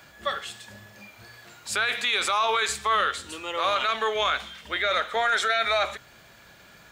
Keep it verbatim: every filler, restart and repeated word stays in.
First. Safety is always first. Number oh, one. number one. We got our corners rounded off.